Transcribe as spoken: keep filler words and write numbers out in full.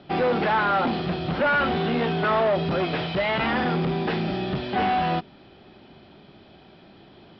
Two dollars, some do you know for your stand?